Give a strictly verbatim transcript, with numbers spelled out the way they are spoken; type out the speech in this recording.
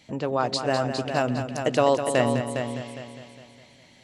and to watch them become adults and